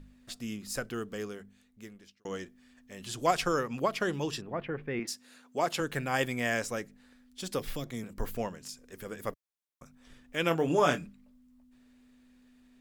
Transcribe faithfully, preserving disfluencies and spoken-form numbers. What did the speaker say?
The Scepter of Baylor getting destroyed, and just watch her, watch her emotions, watch her face, watch her conniving ass, like just a fucking performance. If I, if I, and number one,